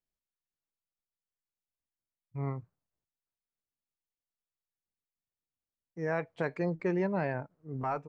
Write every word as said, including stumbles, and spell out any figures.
हम्म। यार ट्रैकिंग के लिए ना यार, बात